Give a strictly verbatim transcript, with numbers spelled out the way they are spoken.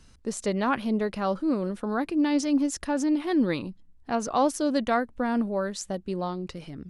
This did not hinder Calhoun from recognizing his cousin Henry as also the dark brown horse that belonged to him.